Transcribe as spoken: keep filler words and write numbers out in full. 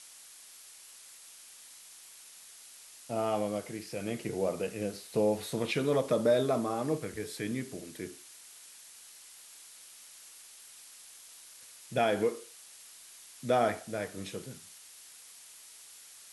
Ah, vabbè, Cristian, neanche io, guarda, eh, sto, sto facendo la tabella a mano perché segno i punti. Dai, vo- dai, dai, comincia te.